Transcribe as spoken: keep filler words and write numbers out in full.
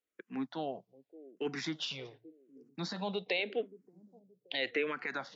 muito objetivo. No segundo tempo, é, tem uma queda